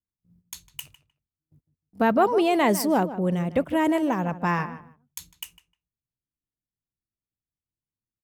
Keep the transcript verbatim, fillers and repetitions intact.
Babanmu yana zuwa gona duk ranar Laraba.